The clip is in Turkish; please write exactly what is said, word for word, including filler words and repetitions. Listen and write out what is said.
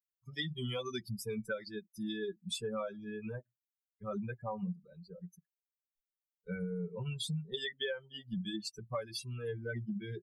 değil, dünyada da kimsenin tercih ettiği bir şey haline halinde kalmadı bence artık. Ee, onun için Airbnb gibi, işte paylaşımlı evler gibi